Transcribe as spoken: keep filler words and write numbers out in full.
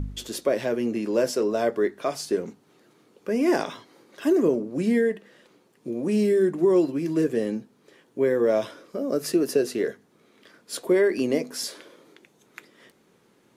despite having the less elaborate costume. But yeah, kind of a weird, weird world we live in where, uh, well, let's see what it says here. Square Enix